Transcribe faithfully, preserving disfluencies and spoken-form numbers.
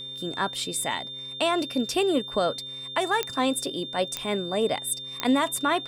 Looking up, she said, and continued, quote, I like clients to eat by ten latest, and that's my